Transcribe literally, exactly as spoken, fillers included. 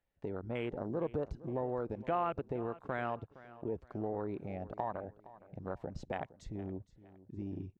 They were made a little bit lower than God, but they were crowned with glory and honor, in reference back to the